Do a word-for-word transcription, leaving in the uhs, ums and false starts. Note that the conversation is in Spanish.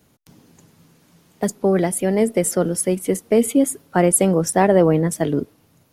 Las poblaciones de solo seis especies parecen gozar de buena salud.